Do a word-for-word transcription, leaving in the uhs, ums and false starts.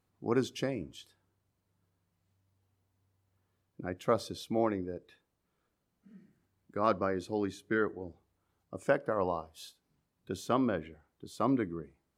What has changed? And I trust this morning that God, by His Holy Spirit, will affect our lives to some measure, to some degree.